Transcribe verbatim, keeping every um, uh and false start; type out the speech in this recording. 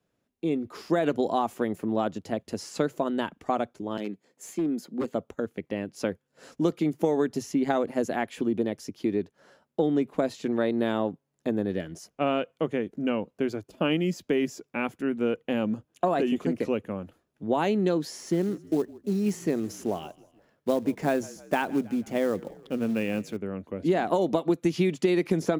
incredible offering from Logitech to surf on that product line seems with a perfect answer. Looking forward to see how it has actually been executed. Only question right now, and then it ends. Uh, okay, no. There's a tiny space after the M oh, that I can you can click, click on. Why no SIM or eSIM slot? Well, because that would be terrible. And then they answer their own question. Yeah. Oh, but with the huge data consumption